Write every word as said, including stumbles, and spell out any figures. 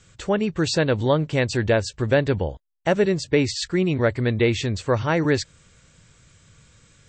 twenty percent of lung cancer deaths preventable. Evidence-based screening recommendations for high-risk